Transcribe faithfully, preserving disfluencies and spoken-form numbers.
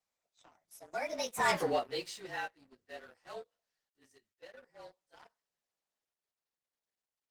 So where to make time for what makes you happy with BetterHelp? Visit BetterHelp dot com.